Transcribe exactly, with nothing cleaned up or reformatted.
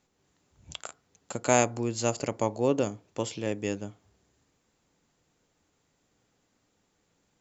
какая будет завтра погода после обеда